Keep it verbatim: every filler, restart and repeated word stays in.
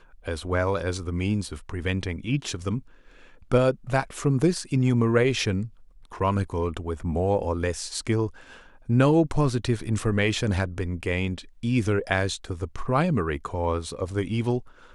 as well as the means of preventing each of them, but that from this enumeration, chronicled with more or less skill, no positive information had been gained either as to the primary cause of the evil